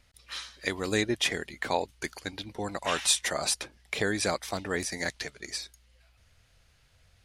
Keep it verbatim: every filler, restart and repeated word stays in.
A related charity called the Glyndebourne Arts Trust carries out fundraising activities.